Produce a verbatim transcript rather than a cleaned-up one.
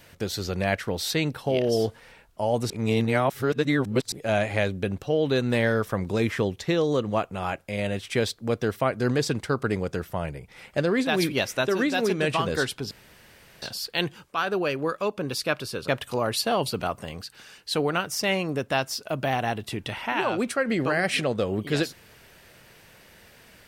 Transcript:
This is a natural sinkhole. Yes. All this for the deer uh, has been pulled in there from glacial till and whatnot, and it's just what they're fi- they're misinterpreting what they're finding. And the reason that's, we yes, that's the a, reason that's we mention this. Position. Yes. And by the way, we're open to skepticism, skeptical ourselves about things. So we're not saying that that's a bad attitude to have. No, we try to be but, rational though, because yes. it.